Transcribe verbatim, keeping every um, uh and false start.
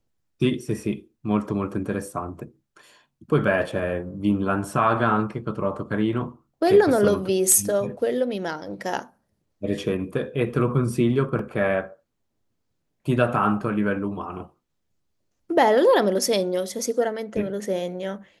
Sì, sì, sì, molto molto interessante. Poi beh, c'è Vinland Saga anche che ho trovato carino, che Quello non questo è l'ho molto visto, recente, quello mi manca. recente, e te lo consiglio perché ti dà tanto a livello umano. Bello, allora me lo segno, cioè sicuramente me Sì. lo segno.